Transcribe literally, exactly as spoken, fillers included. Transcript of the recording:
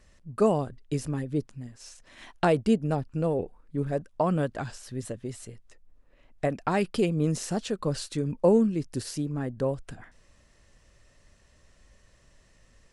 God is my witness. I did not know you had honored us with a visit, and I came in such a costume only to see my daughter.